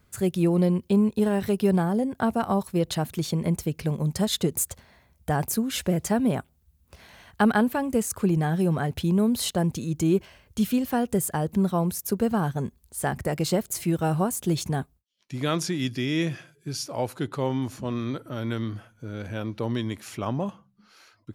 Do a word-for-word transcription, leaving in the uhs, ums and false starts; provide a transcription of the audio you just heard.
Regionen in ihrer regionalen, aber auch wirtschaftlichen Entwicklung unterstützt. Dazu später mehr. Am Anfang des Culinarium Alpinums stand die Idee, die Vielfalt des Alpenraums zu bewahren, sagt der Geschäftsführer Horst Lichtner. Die ganze Idee ist aufgekommen von einem äh, Herrn Dominik Flammer,